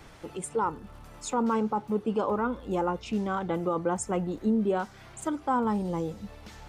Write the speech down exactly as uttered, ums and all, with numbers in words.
Islam. Seramai empat puluh tiga orang ialah Cina dan dua belas lagi India serta lain-lain.